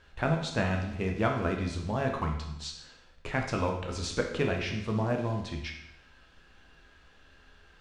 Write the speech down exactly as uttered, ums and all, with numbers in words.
Cannot stand and hear young ladies of my acquaintance catalogued as a speculation for my advantage.